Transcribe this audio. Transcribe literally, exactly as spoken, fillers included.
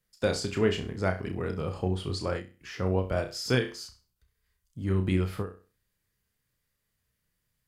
that situation exactly where the host was like, show up at six, you'll be the first.